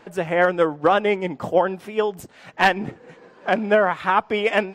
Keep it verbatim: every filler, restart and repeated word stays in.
of hair and they're running in cornfields and and they're happy and